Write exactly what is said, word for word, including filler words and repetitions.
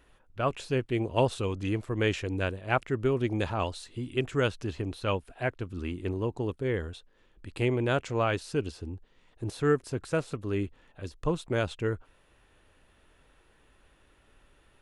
vouchsafing also the information that after building the house he interested himself actively in local affairs, became a naturalized citizen, and served successively as postmaster,